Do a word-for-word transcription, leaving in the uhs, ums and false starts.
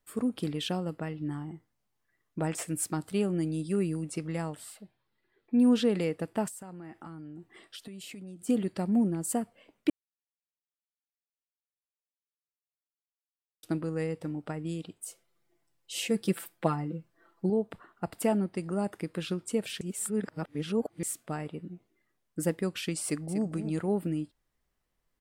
Фруки лежала больная. Бальсен смотрел на нее и удивлялся. Неужели это та самая Анна, что еще неделю тому назад можно было этому поверить? Щеки впали, лоб, обтянутый гладкой, пожелтевшей и сырой, испаренный, запекшиеся губы неровные,